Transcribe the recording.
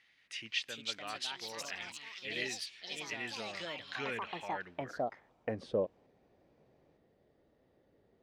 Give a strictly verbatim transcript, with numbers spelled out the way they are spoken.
teach them teach the them gospel, the gospel. and it, it is, is it is, it is a good, good hard work. And so, and so